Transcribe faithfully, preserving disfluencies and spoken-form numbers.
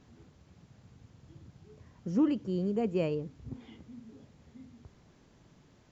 жулики и негодяи